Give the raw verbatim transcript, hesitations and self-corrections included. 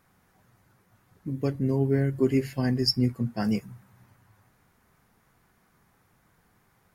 But nowhere could he find his new companion.